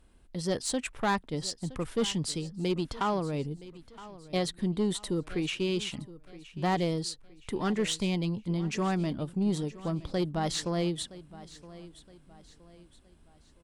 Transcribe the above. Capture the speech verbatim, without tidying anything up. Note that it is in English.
is that such practice and proficiency may be tolerated as conduce to appreciation, that is, to understanding and enjoyment of music when played by slaves.